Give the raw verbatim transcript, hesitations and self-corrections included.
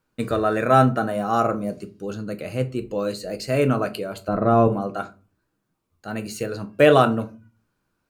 Nikolla oli Rantanen ja Armia tippuu sen takia heti pois. Ja eikö Heinolakin ostaa Raumalta? Tai ainakin siellä se on pelannut.